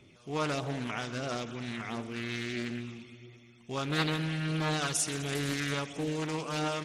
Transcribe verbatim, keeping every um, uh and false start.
ولهم عذاب عظيم. ومن الناس من يقول آمين